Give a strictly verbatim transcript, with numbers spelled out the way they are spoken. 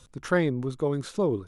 The train was going slowly.